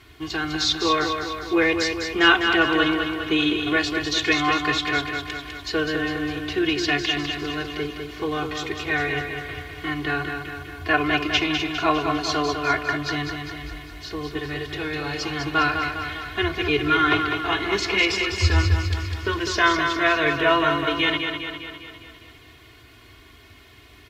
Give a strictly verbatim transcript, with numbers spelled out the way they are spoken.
On the score where it's not doubling the rest of the string orchestra, so that in the tutti section we'll let the full orchestra carry it, and uh, that'll make a change in color when the solo part comes in. It's a little bit of editorializing on Bach. I don't think he'd mind. Uh, in this case, it's um, still the sound that's rather dull in the beginning.